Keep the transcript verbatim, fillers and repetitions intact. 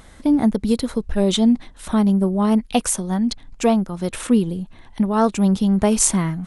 And the beautiful Persian, finding the wine excellent, drank of it freely, and while drinking they sang.